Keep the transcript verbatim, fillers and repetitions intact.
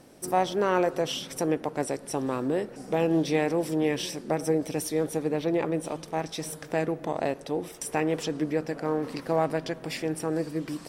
Ważna, ale też chcemy pokazać, co mamy. Będzie również bardzo interesujące wydarzenie, a więc otwarcie skweru poetów. Stanie przed biblioteką kilka ławeczek poświęconych wybitnym